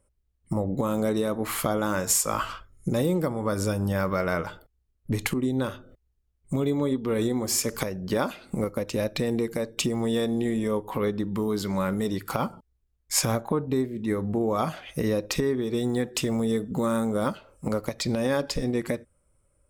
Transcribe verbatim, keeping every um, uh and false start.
mu ggwanga lya Bufalansa, naye nga mu bazannyi abalala be tulina mulimu Ibrahim Ssekaggya nga kati atendeka ttiimu ya New York Red Bulls mu Amerika, saako David Obuwa eyateebera ennyo ttiimu y'eggwanga nga kati naye atendeka